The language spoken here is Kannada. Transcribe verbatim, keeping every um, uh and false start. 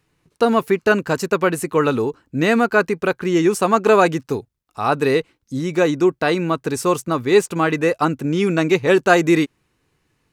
ಉತ್ತಮ ಫಿಟ್ ಅನ್ ಖಚಿತಪಡಿಸಿಕೊಳ್ಳಲು ನೇಮಕಾತಿ ಪ್ರಕ್ರಿಯೆಯು ಸಮಗ್ರವಾಗಿತ್ತು, ಆದ್ರೆ ಈಗ ಇದು ಟೈಮ್ ಮತ್ ರಿಸೋರ್ಸ್ನ ವೇಸ್ಟ್ ಮಾಡಿದೆ ಅಂತ್ ನೀವ್ ನಂಗೆ ಹೇಳ್ತಾ ಇದೀರಿ.